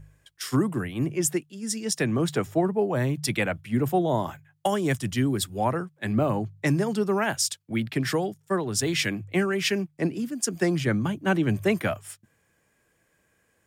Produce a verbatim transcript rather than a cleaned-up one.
TruGreen is the easiest and most affordable way to get a beautiful lawn. All you have to do is water and mow, and they'll do the rest. Weed control, fertilization, aeration, and even some things you might not even think of.